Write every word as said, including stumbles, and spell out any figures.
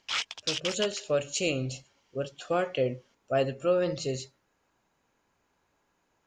Proposals for change were thwarted by the province's